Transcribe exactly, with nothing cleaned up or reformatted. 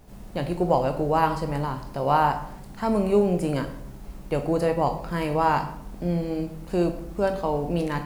อย่างที่กูบอกไว้กูว่างใช่ไหมล่ะแต่ว่าถ้ามึงยุ่งจริงอ่ะเดี๋ยวกูจะไปบอกให้ว่าอืมคือเพื่อนเขามีนัด